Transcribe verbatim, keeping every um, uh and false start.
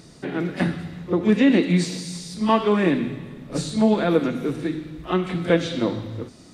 And, but within it, you smuggle in a small element of the unconventional.